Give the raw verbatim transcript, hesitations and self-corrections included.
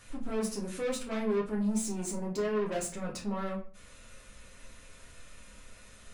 Propose to the first wine apron he sees in a dairy restaurant tomorrow.